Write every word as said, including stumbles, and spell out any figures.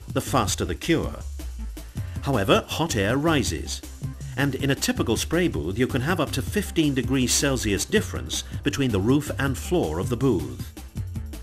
the faster the cure. However, hot air rises, and in a typical spray booth you can have up to fifteen degrees Celsius difference between the roof and floor of the booth.